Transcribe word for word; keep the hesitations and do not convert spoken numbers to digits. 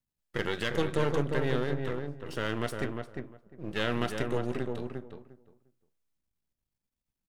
Pero ya con todo el contenido dentro. O sea, el más tipo, ya el más tipo burrito.